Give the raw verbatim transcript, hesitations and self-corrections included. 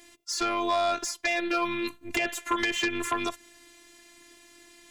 So, uh, Spandom gets permission from the